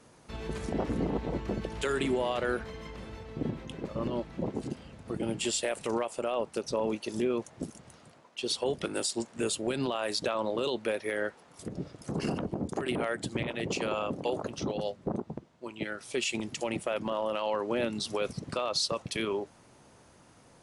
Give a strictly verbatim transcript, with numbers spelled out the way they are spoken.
dirty water. I don't know. We're gonna just have to rough it out. That's all we can do. Just hoping this this wind lies down a little bit here. Pretty hard to manage uh, boat control when you're fishing in twenty-five mile an hour winds with gusts up to